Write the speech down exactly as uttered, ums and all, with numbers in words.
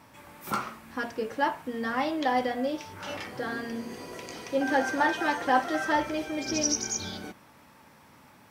Hat geklappt? Nein, leider nicht. Dann jedenfalls manchmal klappt es halt nicht mit dem